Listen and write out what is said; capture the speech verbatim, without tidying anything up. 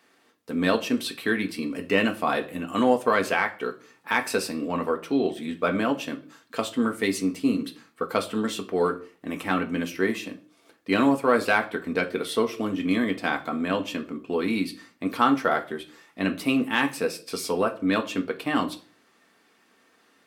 The MailChimp security team identified an unauthorized actor accessing one of our tools used by MailChimp customer-facing teams for customer support and account administration. The unauthorized actor conducted a social engineering attack on MailChimp employees and contractors and obtained access to select MailChimp accounts